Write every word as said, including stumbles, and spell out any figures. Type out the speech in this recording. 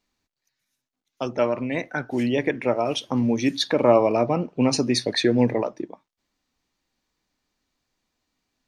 El taverner acollia aquests regals amb mugits que revelaven una satisfacció molt relativa.